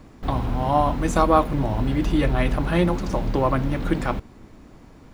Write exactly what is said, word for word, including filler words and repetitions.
อ๋อไม่ทราบว่าคุณหมอมีวิธียังไงทำให้นกทั้งสองตัวมันเงียบขึ้นครับ